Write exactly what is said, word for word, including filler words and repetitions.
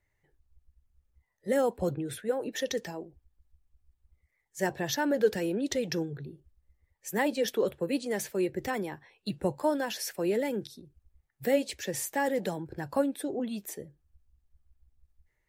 Leo podniósł ją i przeczytał. Zapraszamy do tajemniczej dżungli. Znajdziesz tu odpowiedzi na swoje pytania i pokonasz swoje lęki. Wejdź przez stary dąb na końcu ulicy.